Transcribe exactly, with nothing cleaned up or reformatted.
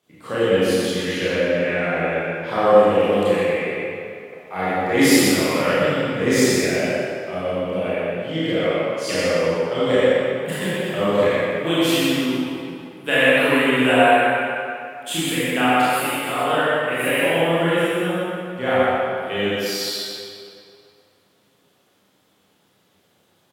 create an institution and how are they looking? I basically know it, basically it, um, but you don't. So okay, okay. Would you then agree that choosing not to see color is a form of racism? Yeah, it's